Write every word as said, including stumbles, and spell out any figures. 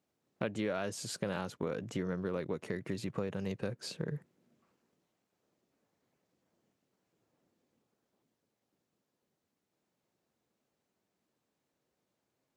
Uh, do you, I was just gonna ask, what do you remember, like what characters you played on Apex, or?